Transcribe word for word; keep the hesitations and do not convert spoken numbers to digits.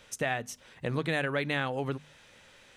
stats. And looking at it right now, over the